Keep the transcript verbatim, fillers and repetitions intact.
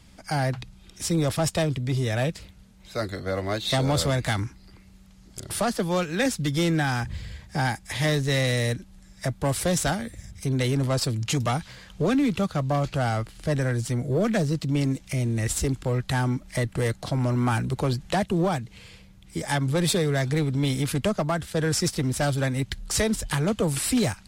Uh, I think your first time to be here, right? Thank you very much. You're most uh, welcome. Yeah. First of all, let's begin uh, uh, as a, a professor in the University of Juba. When we talk about uh, federalism, what does it mean in a simple term uh, to a common man? Because that word, I'm very sure you will agree with me, if we talk about federal system in South Sudan, it sends a lot of fear